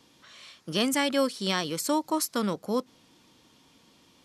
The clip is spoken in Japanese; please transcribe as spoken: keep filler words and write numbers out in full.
原材料費や輸送コストの高騰